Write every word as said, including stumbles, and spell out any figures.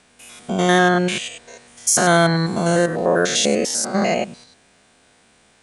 and some other worksheets. Okay.